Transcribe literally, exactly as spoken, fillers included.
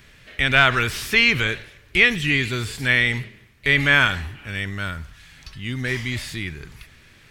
And I receive it in Jesus' name. Amen and amen. You may be seated.